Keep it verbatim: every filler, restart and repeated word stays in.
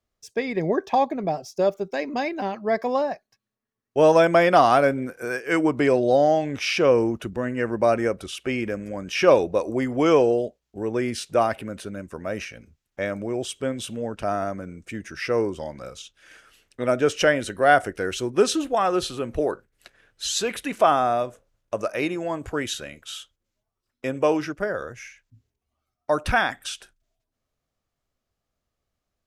speed, and we're talking about stuff that they may not recollect. Well, they may not, and it would be a long show to bring everybody up to speed in one show, but we will release documents and information, and we'll spend some more time in future shows on this. And I just changed the graphic there. So this is why this is important. sixty-five of the eighty-one precincts in Bossier Parish are taxed.